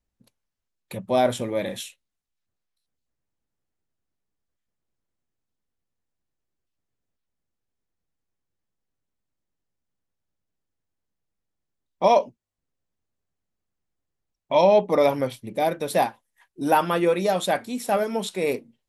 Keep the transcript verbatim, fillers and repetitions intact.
que pueda resolver eso. Oh, oh, pero déjame explicarte, o sea, la mayoría, o sea, aquí sabemos que